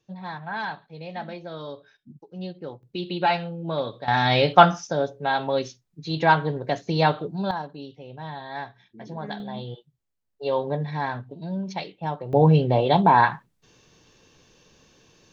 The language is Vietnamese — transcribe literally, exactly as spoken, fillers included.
ngân hàng á, thế nên là bây giờ cũng như kiểu pê pê Bank mở cái concert mà mời G-Dragon và cả xê e o cũng là vì thế mà. Nói chung là dạo Ừ. này nhiều ngân hàng cũng chạy theo cái mô hình đấy lắm bà.